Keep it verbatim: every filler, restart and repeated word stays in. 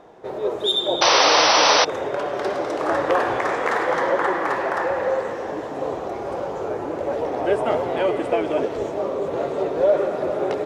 Vesna, evo ti stavi dolje.